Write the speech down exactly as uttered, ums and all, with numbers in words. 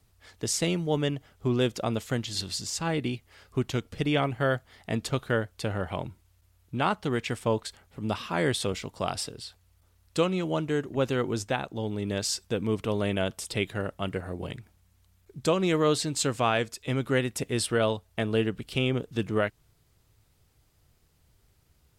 the same woman who lived on the fringes of society, who took pity on her and took her to her home. Not the richer folks from the higher social classes. Donia wondered whether it was that loneliness that moved Olena to take her under her wing. Donia Rosen survived, immigrated to Israel, and later became the director